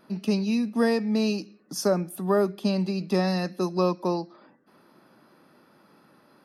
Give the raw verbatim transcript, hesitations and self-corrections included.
Can you grab me some throat candy down at the local